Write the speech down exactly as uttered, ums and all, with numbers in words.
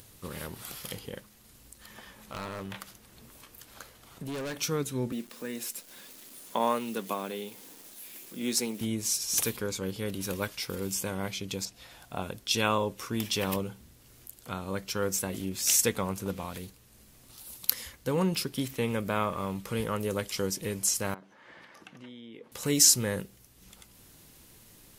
RAM right here. Um, the electrodes will be placed on the body using these stickers right here, these electrodes that are actually just uh, gel, pre-gelled uh, electrodes that you stick onto the body. The one tricky thing about um, putting on the electrodes is that the placement